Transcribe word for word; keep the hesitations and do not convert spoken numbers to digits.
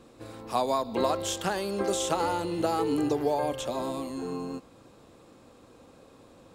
how our blood stained the sand and the water.